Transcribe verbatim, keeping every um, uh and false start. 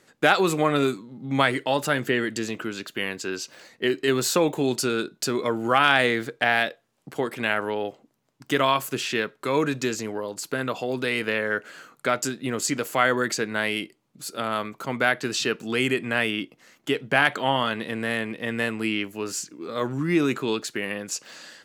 That was one of the, my all-time favorite Disney cruise experiences. It it was so cool to to arrive at Port Canaveral, get off the ship, go to Disney World, spend a whole day there, got to, you know, see the fireworks at night, um, come back to the ship late at night, get back on, and then and then leave. Was a really cool experience.